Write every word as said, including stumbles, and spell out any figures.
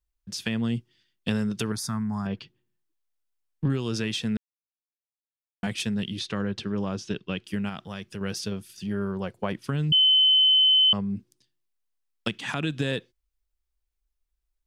family, and then that there was some like realization action that you started to realize that like you're not like the rest of your like white friends. Um like how did that